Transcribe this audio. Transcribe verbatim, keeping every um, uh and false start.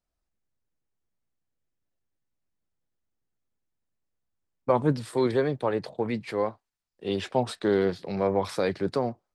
Bah, en fait, il faut jamais parler trop vite, tu vois. Et je pense que on va voir ça avec le temps.